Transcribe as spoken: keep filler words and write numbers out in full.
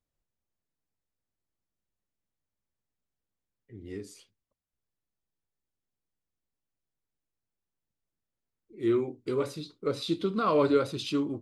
Isso. Eu, eu assisti, eu assisti tudo na ordem. Eu assisti o